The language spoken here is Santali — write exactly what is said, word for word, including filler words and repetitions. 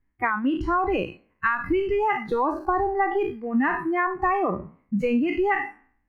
ᱠᱟᱹᱢᱤ ᱴᱷᱟᱶ ᱨᱮ ᱟᱠᱷᱨᱤᱧ ᱨᱮᱭᱟᱜ ᱡᱚᱥ ᱯᱟᱨᱚᱢ ᱞᱟᱹᱜᱤᱫ ᱵᱳᱱᱟᱥ ᱧᱟᱢ ᱛᱟᱭᱚᱢ ᱡᱮᱜᱮᱫ ᱨᱮᱭᱟᱜ